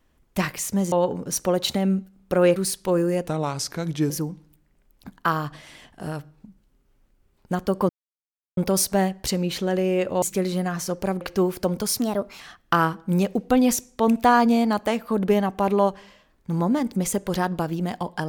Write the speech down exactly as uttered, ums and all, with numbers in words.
tak jsme o společném projektu spojuje ta láska k jazzu. A na to konto jsme přemýšleli o stylu, že nás opravdu v tomto směru. A mě úplně spontánně na té chodbě napadlo, no moment, my se pořád bavíme o